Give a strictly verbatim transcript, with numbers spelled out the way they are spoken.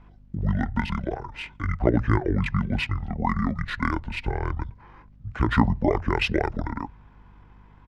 we live busy lives, and you probably can't always be listening to the radio each day at this time and catch every broadcast live when it is.